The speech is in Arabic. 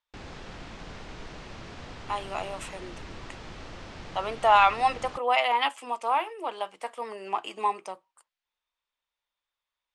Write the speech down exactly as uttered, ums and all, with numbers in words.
ايوه ايوه فهمتك. طب انت عموما بتاكل ورق العنب في مطاعم ولا بتاكله من م- ايد مامتك؟